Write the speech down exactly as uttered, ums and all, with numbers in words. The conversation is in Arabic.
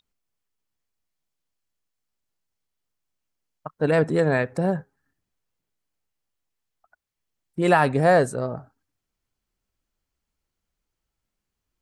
اكتر لعبه تقيله انا لعبتها تقيله على الجهاز اه.